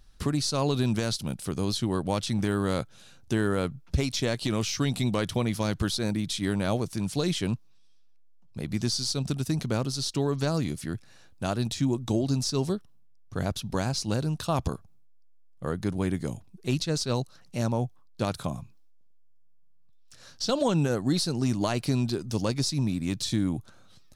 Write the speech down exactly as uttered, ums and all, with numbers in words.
pretty solid investment for those who are watching their uh, their uh, paycheck, you know, shrinking by twenty-five percent each year now with inflation. Maybe this is something to think about as a store of value. If you're not into a gold and silver, perhaps brass, lead, and copper are a good way to go. H S L ammo dot com. Someone uh, recently likened the legacy media to